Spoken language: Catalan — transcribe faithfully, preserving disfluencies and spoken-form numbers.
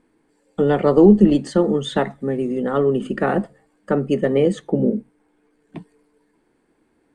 El narrador utilitza un sard meridional unificat, campidanès comú.